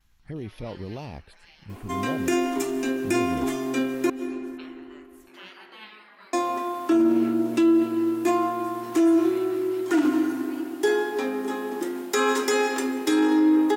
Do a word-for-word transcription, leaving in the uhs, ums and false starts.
Harry felt relaxed, and for the moment,